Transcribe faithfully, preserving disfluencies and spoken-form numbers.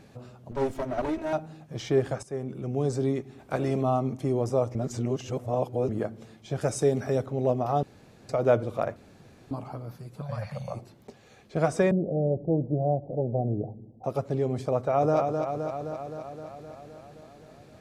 ضيفا علينا الشيخ حسين المويزري الإمام في وزارة المسلوك والشفاق والمياه. شيخ حسين حياكم الله معنا، سعداء بلقائك. مرحبا فيك، الله يحييك. شيخ حسين، توجيهات رمضانية حلقتنا اليوم إن شاء الله تعالى على على على على على